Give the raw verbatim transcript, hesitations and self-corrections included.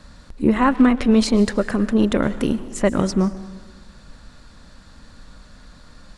You have my permission to accompany Dorothy, said Ozma.